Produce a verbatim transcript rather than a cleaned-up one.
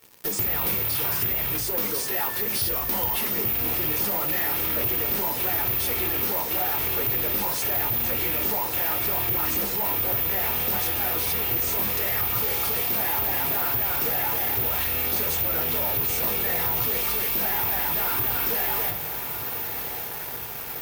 It's now picture, snapping so your style picture. Uh, keep it moving, it's on now. Making it front loud, shaking it front loud. Breaking the front style, taking the front out. Y'all watch the front work now. Watch your parachute with some down. Click, click, pow, nah, nah, pow. Just what I thought was up now. Click, click, pow, nah, nah, pow.